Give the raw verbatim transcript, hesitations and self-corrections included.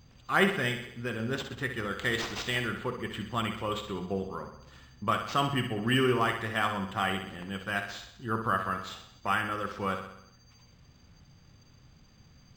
I think that in this particular case, the standard foot gets you plenty close to a bolt rope. But some people really like to have them tight, and if that's your preference, buy another foot,